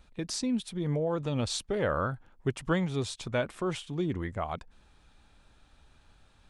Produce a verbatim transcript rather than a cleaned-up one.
it seems to be more than a spare, which brings us to that first lead we got.